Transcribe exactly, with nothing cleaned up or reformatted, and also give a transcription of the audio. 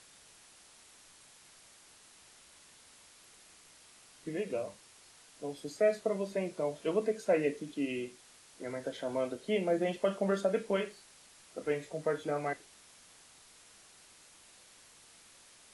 Que legal. Então, sucesso pra você, então. Eu vou ter que sair aqui, que minha mãe tá chamando aqui, mas a gente pode conversar depois. Dá pra gente compartilhar mais.